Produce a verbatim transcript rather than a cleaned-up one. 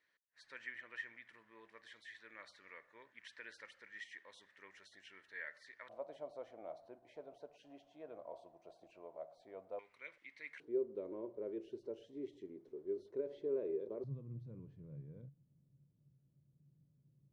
sto dziewięćdziesiąt osiem litrów było w dwa tysiące siedemnastym roku i czterysta czterdzieści osób, które uczestniczyły w tej akcji. A w dwa tysiące osiemnastym siedemset trzydzieści jeden osób uczestniczyło w akcji i oddało krew i tej krwi oddano prawie trzysta trzydzieści litrów, więc krew się leje. W bardzo dobrym celu się leje.